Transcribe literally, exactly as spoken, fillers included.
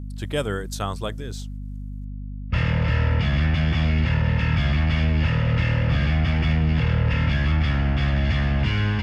Together it sounds like this.